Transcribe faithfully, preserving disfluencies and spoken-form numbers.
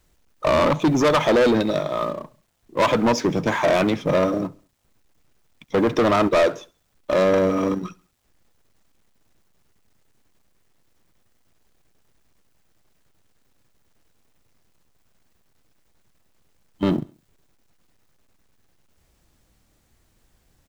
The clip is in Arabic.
اه في جزارة حلال هنا، واحد مصري فاتحها يعني، ف... فجبت من عنده عادي. آه مم.